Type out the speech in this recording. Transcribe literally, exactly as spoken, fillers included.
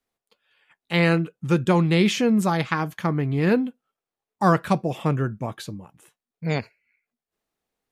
And the donations I have coming in are a couple hundred bucks a month. Mm.